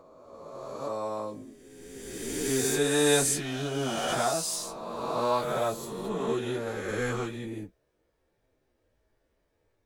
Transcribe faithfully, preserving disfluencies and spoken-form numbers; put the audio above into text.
Čas. Dvakrát hodiny, dve hodiny.